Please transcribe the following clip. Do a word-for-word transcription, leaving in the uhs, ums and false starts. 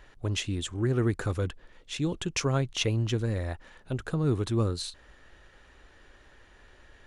When she is really recovered, she ought to try change of air and come over to us.